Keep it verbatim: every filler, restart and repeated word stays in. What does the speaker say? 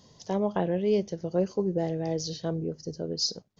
گفتم ما قراره یه اتفاقای خوبی برای ورزشم بیفته تابستون.